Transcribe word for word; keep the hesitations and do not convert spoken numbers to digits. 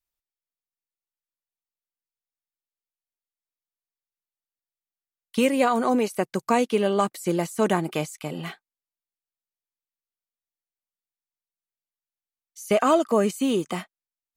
Kirja on omistettu kaikille lapsille sodan keskellä. Se alkoi siitä,